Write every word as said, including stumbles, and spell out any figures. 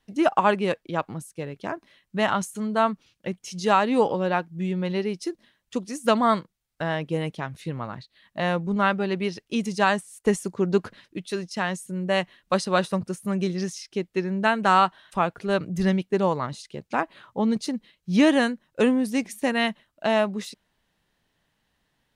ciddi Ar-Ge yapması gereken ve aslında e, ticari olarak büyümeleri için çok ciddi zaman e, gereken firmalar. E, bunlar böyle bir e-ticaret sitesi kurduk, üç yıl içerisinde başa baş noktasına geliriz şirketlerinden daha farklı dinamikleri olan şirketler. Onun için yarın önümüzdeki sene e, bu